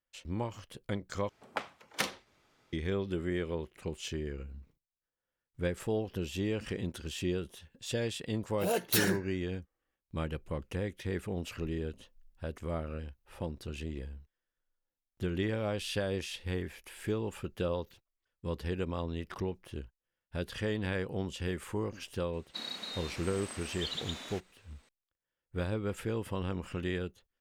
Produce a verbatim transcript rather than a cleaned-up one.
macht en kracht die heel de wereld trotseren. Wij volgden zeer geïnteresseerd zes inkwarttheorieën, maar de praktijk heeft ons geleerd, het waren fantasieën. De leraar Sijs heeft veel verteld wat helemaal niet klopte. Hetgeen hij ons heeft voorgesteld als leugen zich ontpopte. We hebben veel van hem geleerd,